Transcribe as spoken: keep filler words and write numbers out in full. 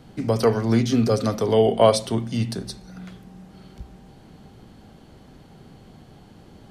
but our religion does not allow us to eat it.